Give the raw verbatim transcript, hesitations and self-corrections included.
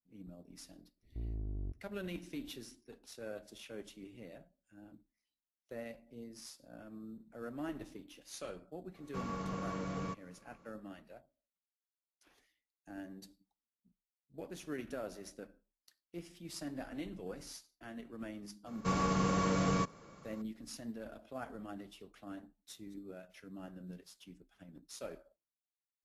email that you send. A couple of neat features that uh, to show to you here. Um, there is um, a reminder feature. So what we can do on the top right here is add a reminder. And what this really does is that if you send out an invoice and it remains unpaid, then you can send a, a polite reminder to your client to, uh, to remind them that it's due for payment. So